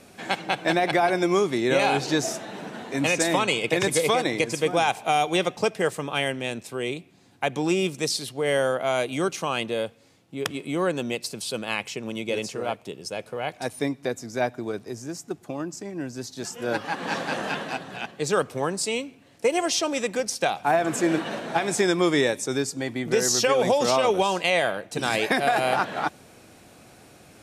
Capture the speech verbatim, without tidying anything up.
And that got in the movie, you know, yeah. It was just insane. And it's funny. It gets, and it's a, funny. It gets it's a big funny. laugh. Uh, we have a clip here from Iron Man three. I believe this is where uh, you're trying to, you, you're in the midst of some action when you get that's interrupted. Right. Is that correct? I think that's exactly what, is this the porn scene or is this just the... Is there a porn scene? They never show me the good stuff. I haven't seen the, I haven't seen the movie yet, so this may be very this show, revealing for all of us. This whole show won't air tonight. Uh,